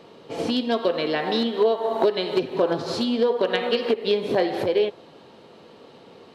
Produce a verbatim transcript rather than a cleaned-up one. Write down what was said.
el vecino, con el amigo, con el desconocido, con aquel que piensa diferente.